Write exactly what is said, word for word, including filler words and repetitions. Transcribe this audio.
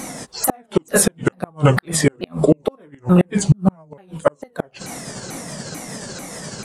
საერთო წესები და გამონაკლისები ან კულტურები, რომლებიც მრავალ კულტურაზე გაჩნდა.